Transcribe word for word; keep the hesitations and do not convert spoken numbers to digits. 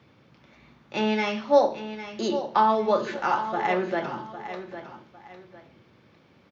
And I hope and I it hope all works out for everybody.